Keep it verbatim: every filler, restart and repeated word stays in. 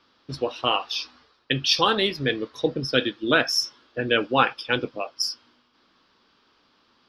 These were harsh, and Chinese men were compensated less than their white counterparts.